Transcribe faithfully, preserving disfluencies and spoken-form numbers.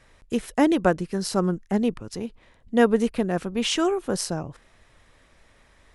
If anybody can summon anybody, nobody can ever be sure of herself.